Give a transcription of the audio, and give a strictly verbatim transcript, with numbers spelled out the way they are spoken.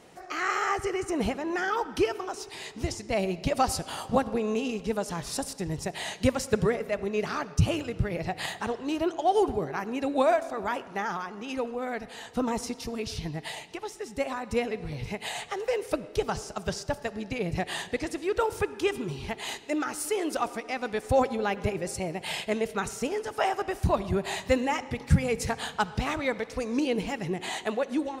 as it is in heaven. Now give us this day. Give us what we need. Give us our sustenance. Give us the bread that we need, our daily bread. I don't need an old word. I need a word for right now. I need a word for my situation. Give us this day our daily bread. And then forgive us of the stuff that we did. Because if you don't forgive me, then my sins are forever before you, like David said. And if my sins are forever before you, then that creates a barrier between me and heaven. And what you want